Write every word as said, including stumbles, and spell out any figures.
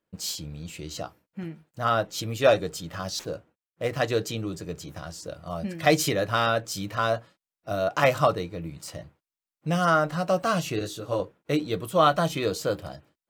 启明学校，嗯，那启明学校有个吉他社，哎，他就进入这个吉他社啊、嗯，开启了他吉他呃爱好的一个旅程。那他到大学的时候，哎，也不错啊，大学有社团，